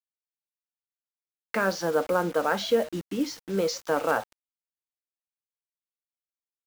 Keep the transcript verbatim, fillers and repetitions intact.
Casa de planta baixa i pis més terrat.